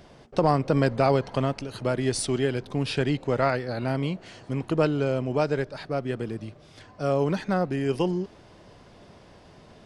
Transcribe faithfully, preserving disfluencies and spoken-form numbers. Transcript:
طبعا تمت دعوة قناة الإخبارية السورية لتكون شريك وراعي إعلامي من قبل مبادرة أحباب يا بلدي، ونحن بظل